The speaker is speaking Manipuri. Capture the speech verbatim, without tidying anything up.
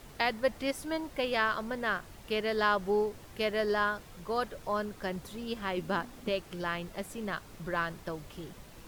ꯑꯦꯗꯚꯔꯇꯤꯁꯃꯦꯟꯠ ꯀꯌꯥ ꯑꯃꯅ ꯀꯦꯔꯥꯂꯥꯕꯨ ꯀꯦꯔꯥꯂꯥ ꯒꯣꯗ ꯑꯣꯟ ꯀꯟꯇ꯭ꯔꯤ ꯍꯥꯏꯕ ꯇꯦꯒꯂꯥꯏꯟ ꯑꯁꯤꯅ ꯕ꯭ꯔꯥꯟꯗ ꯇꯧꯈꯤ꯫